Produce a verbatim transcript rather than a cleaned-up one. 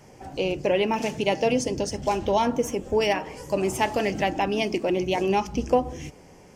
Eh, problemas respiratorios, entonces cuanto antes se pueda comenzar con el tratamiento y con el diagnóstico,